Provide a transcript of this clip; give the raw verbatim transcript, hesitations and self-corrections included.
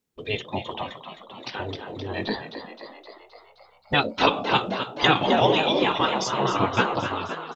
Bir komutan kendileri. Ya tamam tamam tamam. Ya onu iyi yapan insanlar var. Ben